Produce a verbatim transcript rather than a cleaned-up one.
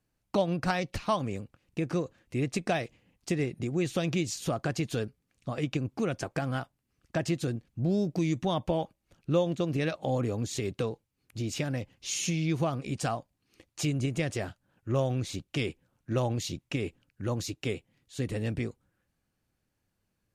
公开透明，结果伫即届即个立委选举刷到即阵，哦，已经过了十天啊，到即阵无规半步，拢总伫咧乌龙蛇道，而且呢虚晃一招，真真正正拢是假，拢是假，拢是假，所以听众朋友。